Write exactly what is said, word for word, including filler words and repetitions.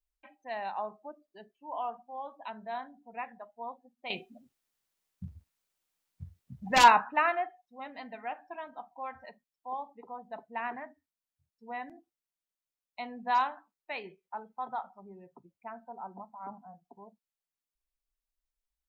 uh, or put the true or false and then correct the false statement. The planets swim in the restaurant. Of course, it's false because the planets swim in the space. الفضاء. So here we cancel المطعم and put